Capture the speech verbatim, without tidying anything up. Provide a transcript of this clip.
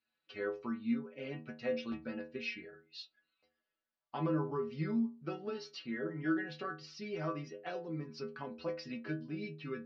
care for you and potentially beneficiaries. I'm going to review the list here, and you're going to start to see how these elements of complexity could lead to a